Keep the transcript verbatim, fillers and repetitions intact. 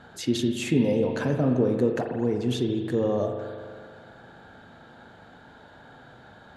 其实去年有开放过一个岗位，就是一个